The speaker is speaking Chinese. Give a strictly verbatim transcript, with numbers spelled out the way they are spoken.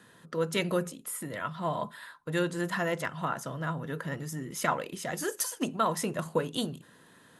多见过几次，然后我就就是他在讲话的时候，那我就可能就是笑了一下，就是就是礼貌性的回应你。